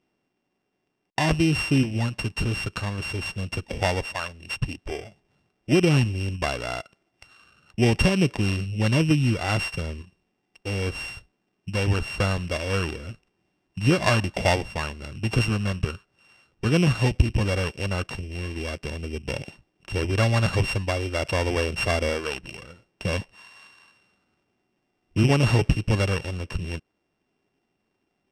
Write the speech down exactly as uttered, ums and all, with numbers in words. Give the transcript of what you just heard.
obviously want to twist the conversation into qualifying these people. What do I mean by that? Well, technically, whenever you ask them if they were from the area, you're already qualifying them. Because remember, we're going to help people that are in our community at the end of the day. Okay, we don't want to help somebody that's all the way in Saudi Arabia. Okay? We want to help people that are in the community.